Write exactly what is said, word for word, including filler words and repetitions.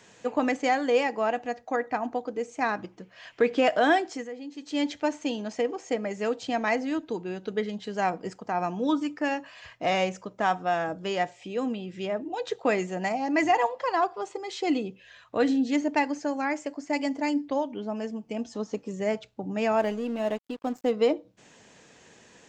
Eu comecei a ler agora para cortar um pouco desse hábito. Porque antes a gente tinha, tipo assim, não sei você, mas eu tinha mais o YouTube. O YouTube a gente usava, escutava música, é, escutava, via filme, via um monte de coisa, né? Mas era um canal que você mexia ali. Hoje em dia você pega o celular, você consegue entrar em todos ao mesmo tempo, se você quiser, tipo, meia hora ali, meia hora aqui, quando você vê.